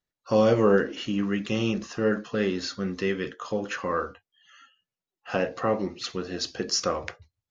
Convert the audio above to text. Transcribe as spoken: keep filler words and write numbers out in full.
However, he regained third place when David Coulthard had problems with his pit stop.